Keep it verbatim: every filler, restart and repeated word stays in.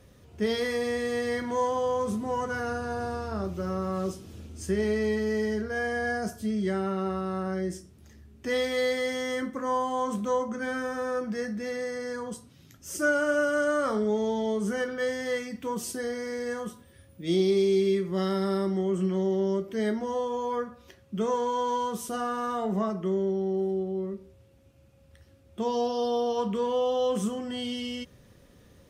Temos moradas celestiais, templos do grande Deus, são os eleitos seus. Vivamos no temor do Salvador, todos unidos.